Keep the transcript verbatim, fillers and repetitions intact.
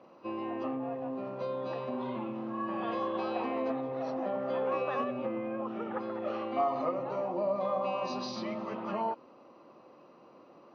I heard there was a secret code.